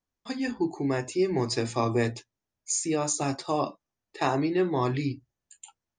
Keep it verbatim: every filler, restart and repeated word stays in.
های حکومتی متفاوت، سیاستها، تأمین مالی